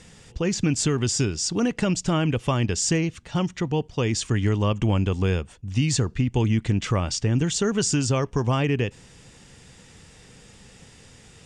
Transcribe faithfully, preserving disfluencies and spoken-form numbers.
Placement Services, when it comes time to find a safe, comfortable place for your loved one to live. These are people you can trust, and their services are provided at